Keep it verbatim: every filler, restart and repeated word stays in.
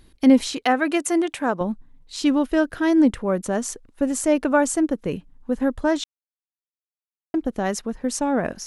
And if she ever gets into trouble, she will feel kindly towards us for the sake of our sympathy with her pleasure, sympathize with her sorrows.